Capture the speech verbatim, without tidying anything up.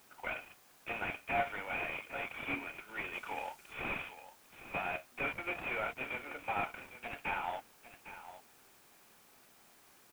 Quest in like every way. Like he was really cool, really cool. But those are the two. I think those are the top.